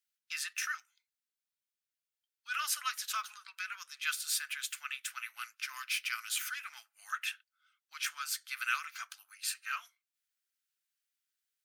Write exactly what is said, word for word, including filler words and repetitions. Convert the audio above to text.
Is it true? We'd also like to talk a little bit about the Justice Center's twenty twenty-one George Jonas Freedom Award, which was given out a couple of weeks ago.